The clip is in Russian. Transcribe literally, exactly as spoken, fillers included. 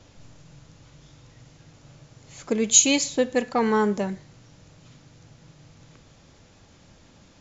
включи супер команда